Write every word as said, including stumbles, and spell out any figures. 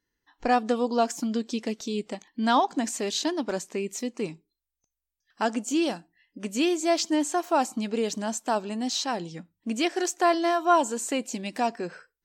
Правда, в углах сундуки какие-то, на окнах совершенно простые цветы. А где? Где изящная софа с небрежно оставленной шалью? Где хрустальная ваза с этими, как их,